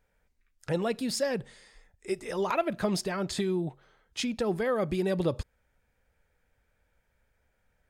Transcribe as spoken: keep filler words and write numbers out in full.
And like you said, it, a lot of it comes down to Chito Vera being able to